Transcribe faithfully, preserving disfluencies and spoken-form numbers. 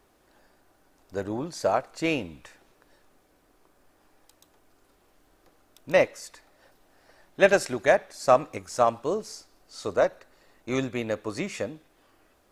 The rules are chained. Next, let us look at some examples so that you will be in a position